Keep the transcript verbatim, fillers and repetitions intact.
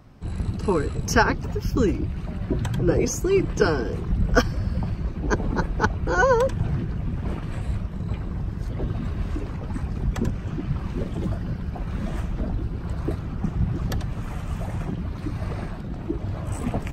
Port tactfully. Nicely done.